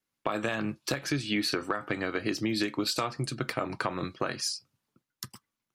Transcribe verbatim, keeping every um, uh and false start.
By then, Tex's use of rapping over his music was starting to become commonplace.